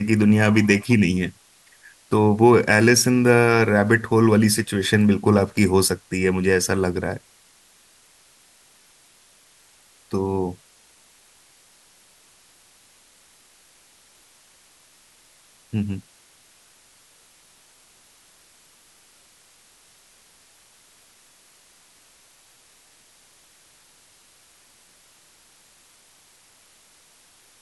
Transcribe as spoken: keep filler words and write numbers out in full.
की दुनिया अभी देखी नहीं है। तो वो Alice in the rabbit hole वाली सिचुएशन बिल्कुल आपकी हो सकती है, मुझे ऐसा लग रहा है। तो हम्म हम्म